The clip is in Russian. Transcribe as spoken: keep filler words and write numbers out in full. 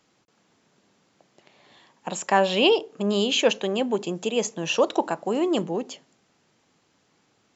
расскажи мне еще что нибудь интересную шутку какую нибудь